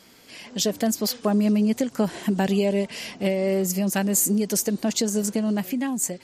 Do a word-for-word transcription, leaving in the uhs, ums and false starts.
że w ten sposób łamiemy nie tylko bariery e, związane z niedostępnością ze względu na finanse.